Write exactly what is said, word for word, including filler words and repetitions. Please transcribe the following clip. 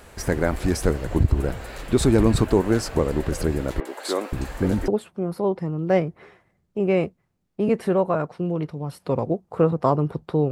Esta gran fiesta de la cultura. Yo soy Alonso Torres, Guadalupe Estrella en la producción. 쓰고 싶으면 써도 되는데 이게 이게 들어가야 국물이 더 맛있더라고. 그래서 나는 보통